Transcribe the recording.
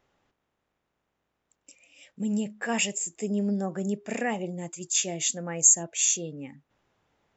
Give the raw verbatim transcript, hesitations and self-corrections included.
мне кажется ты немного неправильно отвечаешь на мои сообщения